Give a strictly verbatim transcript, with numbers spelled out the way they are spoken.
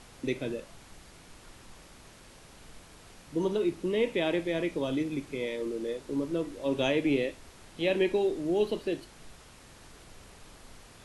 देखा जाए तो मतलब इतने प्यारे प्यारे कवालीज लिखे हैं उन्होंने, तो मतलब और गाए भी है यार, मेरे को वो सबसे अच्छा